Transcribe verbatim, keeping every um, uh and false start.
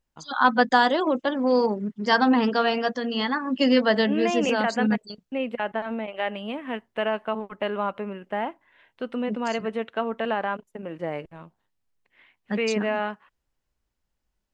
जो आप बता रहे हो होटल, वो ज्यादा महंगा वहंगा तो नहीं है ना, क्योंकि बजट भी उस नहीं नहीं, हिसाब से ज्यादा होना मह- चाहिए। नहीं, ज्यादा महंगा नहीं है, हर तरह का होटल वहां पे मिलता है। तो तुम्हें तुम्हारे अच्छा। बजट का होटल आराम से मिल जाएगा। अच्छा। फिर